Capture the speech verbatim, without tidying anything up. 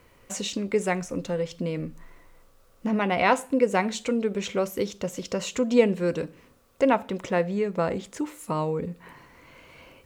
klassischen Gesangsunterricht nehmen. Nach meiner ersten Gesangsstunde beschloss ich, dass ich das studieren würde, denn auf dem Klavier war ich zu faul.